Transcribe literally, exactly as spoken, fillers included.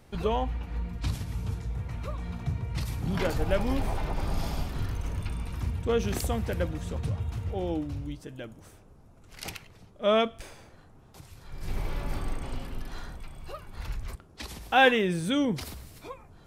Dedans. Bouddha, t'as de la bouffe? Toi, je sens que t'as de la bouffe sur toi. Oh oui, t'as de la bouffe. Hop. Allez, zou.